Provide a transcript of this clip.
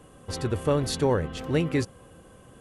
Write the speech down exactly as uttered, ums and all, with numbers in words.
to the phone storage. Link is